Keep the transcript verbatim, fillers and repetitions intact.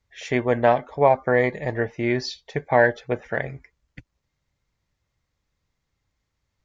She would not cooperate and refused to part with Frank.